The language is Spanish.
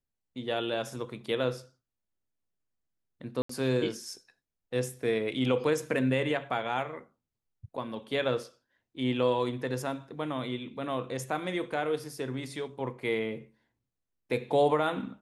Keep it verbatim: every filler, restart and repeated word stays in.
y ya le haces lo que quieras. Y, Entonces, este, y lo puedes prender y apagar cuando quieras. Y lo interesante, bueno, y bueno, está medio caro ese servicio porque te cobran